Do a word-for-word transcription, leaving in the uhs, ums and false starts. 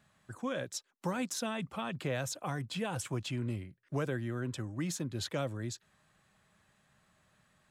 or quits, Brightside Podcasts are just what you need. Whether you're into recent discoveries,